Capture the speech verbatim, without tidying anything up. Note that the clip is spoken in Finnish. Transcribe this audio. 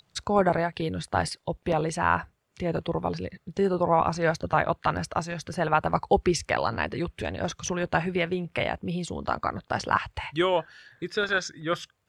skoodaria kiinnostaisi oppia lisää tietoturva-asioista tai ottaa näistä asioista selvää tai vaikka opiskella näitä juttuja, niin olisiko sulla jotain hyviä vinkkejä, että mihin suuntaan kannattaisi lähteä? Joo, itse asiassa jos